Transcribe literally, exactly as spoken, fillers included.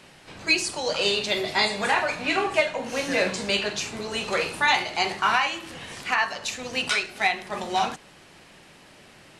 preschool age and, and whatever, you don't get a window to make a truly great friend. And I have a truly great friend from a long time.